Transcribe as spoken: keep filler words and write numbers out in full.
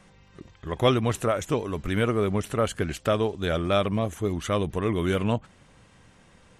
Lo cual demuestra, esto lo primero que demuestra es que el estado de alarma fue usado por el gobierno